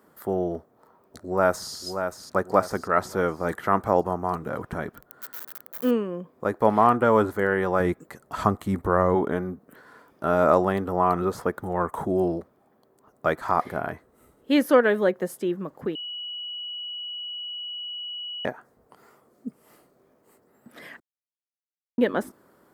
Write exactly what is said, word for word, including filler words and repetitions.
full, less, less like less, less aggressive, less. like Jean-Paul Belmondo type. Mm. Like Belmondo is very like hunky bro, and uh, Alain Delon is just like more cool, like hot guy. He's sort of like the Steve McQueen. Yeah. It must